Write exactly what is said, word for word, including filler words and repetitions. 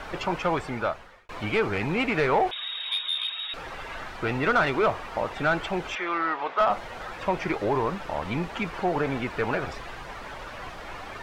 청취하고 있습니다. 이게 웬일이래요? 웬일은 아니고요. 어, 지난 청취율보다 청취율이 오른 어, 인기 프로그램이기 때문에 그렇습니다.